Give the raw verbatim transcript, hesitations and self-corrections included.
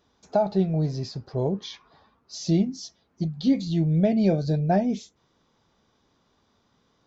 starting with this approach, since it gives you many of the nice